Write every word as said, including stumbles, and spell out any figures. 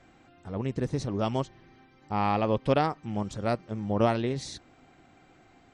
A la una y trece saludamos a la doctora Montserrat Morales,